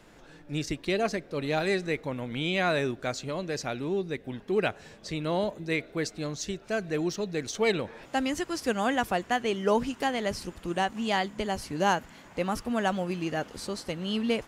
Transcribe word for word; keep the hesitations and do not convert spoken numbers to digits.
Ni siquiera sectoriales de economía, de educación, de salud, de cultura, sino de cuestioncitas de uso del suelo. También se cuestionó la falta de lógica de la estructura vial de la ciudad, temas como la movilidad sostenible,